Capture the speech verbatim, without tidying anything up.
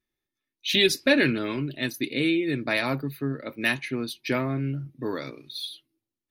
She is better known as the aide and biographer of naturalist John Burroughs.